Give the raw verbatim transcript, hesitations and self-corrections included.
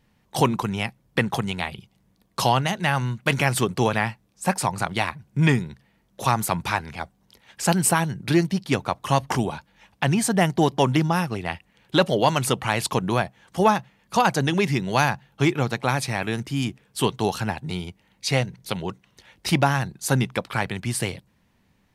คนคนนี้เป็นคนยังไงขอแนะนำเป็นการส่วนตัวนะสัก สองสาม อย่าง หนึ่ง ความสัมพันธ์ครับสั้นๆเรื่องที่เกี่ยวกับครอบครัวอันนี้แสดงตัวตนได้มากเลยนะแล้วผมว่ามันเซอร์ไพรส์คนด้วยเพราะว่าเขาอาจจะนึกไม่ถึงว่าเฮ้ยเราจะกล้าแชร์เรื่องที่ส่วนตัวขนาดนี้เช่นสมมุติที่บ้านสนิทกับใครเป็นพิเศษ